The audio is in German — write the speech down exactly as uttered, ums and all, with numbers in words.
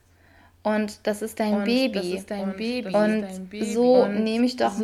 Und das ist dein und Baby. Das ist dein Baby. Und so nehme ich doch